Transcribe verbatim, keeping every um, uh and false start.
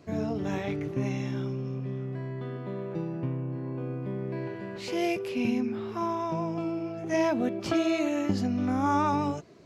Girl like them. She came home, there were tears and all.